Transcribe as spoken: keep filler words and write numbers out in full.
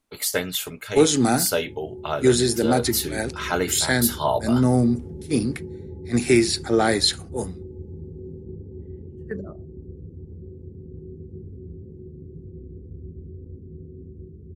extends from Cape Ozma Sable Island uses the magic to belt Halifax to Harbour. The Gnome King and his allies home.